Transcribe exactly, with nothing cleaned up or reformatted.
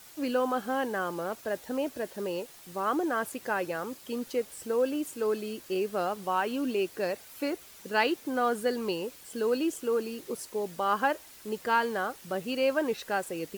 विलोमः नाम प्रथमे प्रथमे वामनासिकायां किञ्चित् स्लोलि स्लोलि एव वायु लेकर फिर राइट नोज़ल में स्लोलि स्लोलि उसको बाहर निकालना बहिरेव निष्कासयति।